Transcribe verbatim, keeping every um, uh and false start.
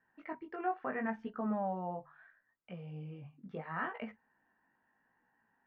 El capítulo fueron así como, eh, ya,